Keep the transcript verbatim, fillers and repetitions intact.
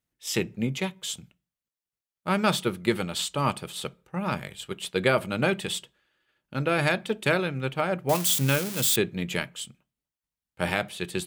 Sidney Jackson. I must have given a start of surprise, which the governor noticed, and I had to tell him that I had once known a Sidney Jackson. Perhaps it is